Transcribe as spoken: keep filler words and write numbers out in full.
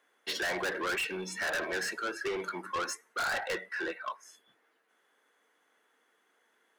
Each language versions had a musical theme composed by Ed Callehouse.